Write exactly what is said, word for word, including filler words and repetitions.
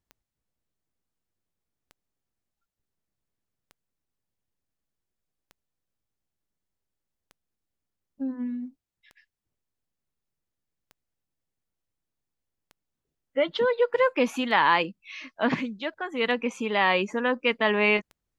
Mm, De hecho, yo creo que sí la hay. Yo considero que sí la hay, solo que tal vez